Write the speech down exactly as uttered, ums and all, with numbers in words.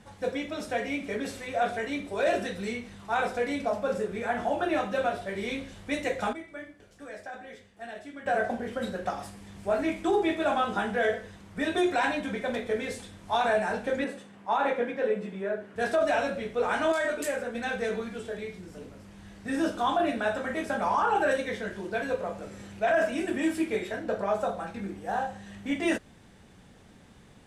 The people studying chemistry are studying coercively, are studying compulsively, and how many of them are studying with a commitment to establish an achievement or accomplishment in the task? Only two people among one hundred will be planning to become a chemist or an alchemist or a chemical engineer. Rest of the other people, unavoidably as a winner, they are going to study it in the syllabus. This is common in mathematics and all other educational tools. That is the problem. Whereas in vivification, the process of multimedia, it is